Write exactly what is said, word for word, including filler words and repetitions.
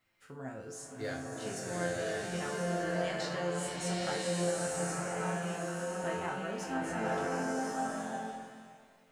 from Rose. Yeah. She's more the, you know, and she does surprisingly well. But yeah, Rose not so much.